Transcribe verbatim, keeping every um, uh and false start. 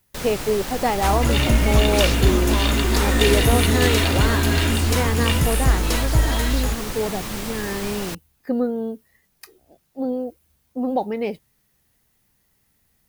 โอเคคือเข้าใจแล้วว่ามีขอโทษคือคือจะต้องให้แต่ว่าในอนาคตอะฉันไม่ต้องการให้มึงทำตัวแบบนี้ไงคือมึงมึงมึงบอก manage